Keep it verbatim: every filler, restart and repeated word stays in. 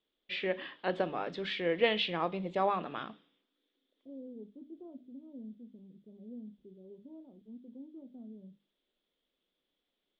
是呃怎么就是认识然后并且交往的吗？呃，我不知道其他人是怎么怎么认识的。我和我老公是工作上认识。